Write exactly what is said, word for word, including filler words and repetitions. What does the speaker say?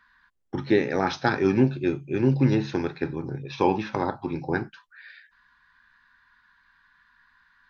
Porque lá está, eu, nunca, eu, eu não conheço a Mercadona, eu só ouvi falar por enquanto.